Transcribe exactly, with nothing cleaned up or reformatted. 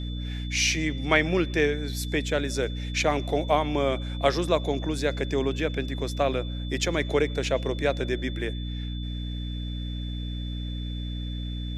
și mai multe specializări. Și am, am ajuns la concluzia că teologia penticostală e cea mai corectă și apropiată de Biblie.